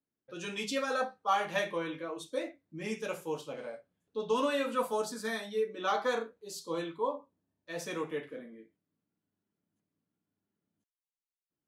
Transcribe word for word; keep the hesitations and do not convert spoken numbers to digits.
तो जो नीचे वाला पार्ट है कॉइल का उस पे मेरी तरफ फोर्स लग रहा है, तो दोनों ये जो फोर्सेस हैं ये मिलाकर इस कॉइल को ऐसे रोटेट करेंगे।